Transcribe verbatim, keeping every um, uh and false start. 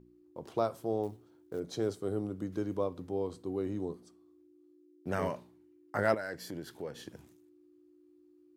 a platform and a chance for him to be Diddy Bob Du Bois the way he wants. Now, I gotta ask you this question.